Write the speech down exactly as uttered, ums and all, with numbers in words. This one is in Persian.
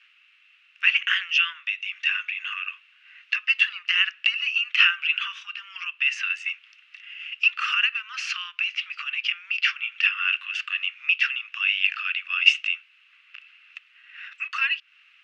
ولی انجام بدیم تمرین ها رو تا بتونیم در دل این تمرین ها خودمون رو بسازیم. این کاره به ما ثابت میکنه که میتونیم تمرکز کنیم، میتونیم پای یه کاری وایستیم. اون کاری